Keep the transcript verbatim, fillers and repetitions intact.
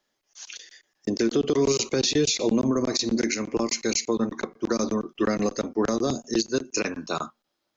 Entre totes les espècies, el nombre màxim d'exemplars que es poden capturar durant la temporada és de trenta.